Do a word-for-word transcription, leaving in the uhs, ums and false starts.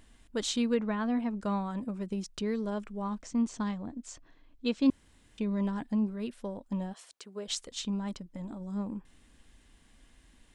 But she would rather have gone over these dear-loved walks in silence, if indeed she were not ungrateful enough to wish that she might have been alone.